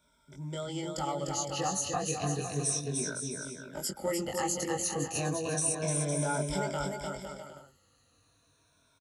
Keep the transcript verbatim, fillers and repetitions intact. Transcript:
million dollars just by the end of this year. That's according to estimates from analysts and uh, Pentagon.